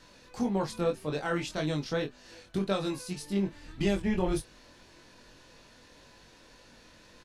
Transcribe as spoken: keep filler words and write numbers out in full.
Coolmore stud for the Irish Stallion Trail two thousand sixteen. Bienvenue dans le